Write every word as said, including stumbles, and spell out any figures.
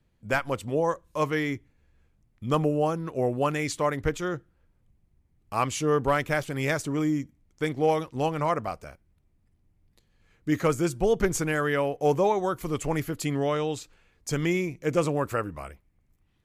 that much more of a number one or one A starting pitcher, I'm sure Brian Cashman, he has to really think long, long and hard about that. Because this bullpen scenario, although it worked for the twenty fifteen Royals, to me, it doesn't work for everybody.